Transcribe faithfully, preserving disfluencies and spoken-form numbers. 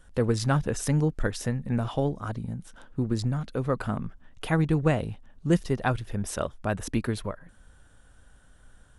There was not a single person in the whole audience who was not overcome, carried away, lifted out of himself by the speaker's words.